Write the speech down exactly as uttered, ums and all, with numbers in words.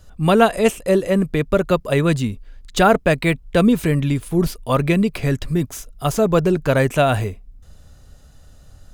मला SLN paper कपऐवजी चार packet tummy friendly foods organic health mix असा बदल करायचा आहे.